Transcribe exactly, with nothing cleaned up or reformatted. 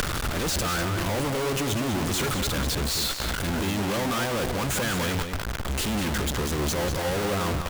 By this time, all the villagers knew the circumstances, and being well nigh like one family, keen interest was the result all around.